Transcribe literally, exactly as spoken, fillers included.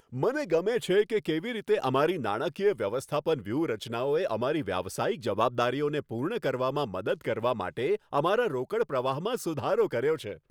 મને ગમે છે કે કેવી રીતે અમારી નાણાકીય વ્યવસ્થાપન વ્યૂહરચનાઓએ અમારી વ્યાવસાયિક જવાબદારીઓને પૂર્ણ કરવામાં મદદ કરવા માટે અમારા રોકડ પ્રવાહમાં સુધારો કર્યો છે.